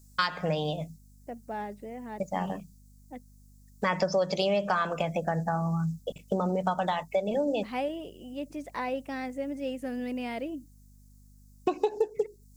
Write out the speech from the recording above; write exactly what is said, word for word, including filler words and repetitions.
हाथ नहीं है। सब बाजू है, हाथ बेचारा। नहीं है। मैं तो सोच रही हूँ ये काम कैसे करता होगा। इसकी मम्मी पापा डांटते नहीं होंगे। भाई ये चीज आई कहाँ से, मुझे यही समझ में नहीं आ रही।